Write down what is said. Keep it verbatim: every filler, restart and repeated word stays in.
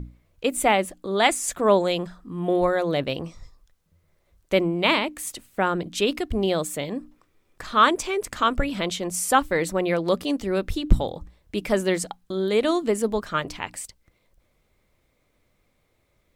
It says, less scrolling, more living. The next, from Jacob Nielsen, content comprehension suffers when you're looking through a peephole because there's little visible context.